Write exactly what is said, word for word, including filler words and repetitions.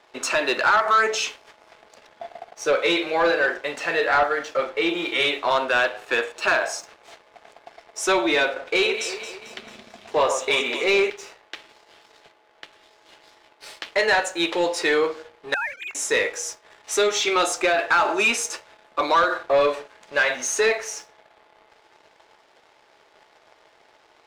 intended average. So eight more than our intended average of eighty-eight on that fifth test. So we have eight plus eighty-eight, and that's equal to ninety-six. So she must get at least a mark of ninety-six.